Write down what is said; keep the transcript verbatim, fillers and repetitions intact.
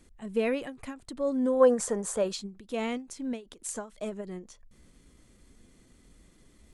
A very uncomfortable gnawing sensation began to make itself evident.